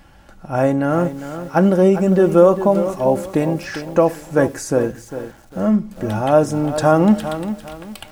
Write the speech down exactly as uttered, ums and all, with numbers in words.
eine anregende Wirkung auf den Stoffwechsel. Blasentang